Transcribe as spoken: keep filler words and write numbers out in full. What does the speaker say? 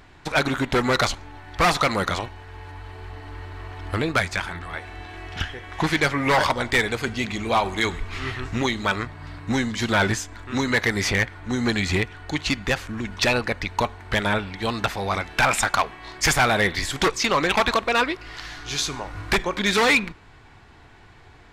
agriculteur mooy kaso place kan mooy kaso nañ bàyyi caaxaan waaye ku fi def loo xamante ne dafa jéggi luwaawu réew mi muy man muy journaliste muy mécanicien muy menuisier ku ci def lu jalgati code pénal yoon dafa war a dal sa kaw c'est ça la réalité surtout sinon nañ xotti code pénal bi justement tëj prison yi